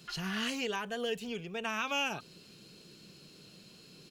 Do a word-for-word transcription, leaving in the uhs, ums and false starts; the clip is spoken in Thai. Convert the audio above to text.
ใช่ร้านนั้นเลยที่อยู่ริมแม่น้ำอ่ะ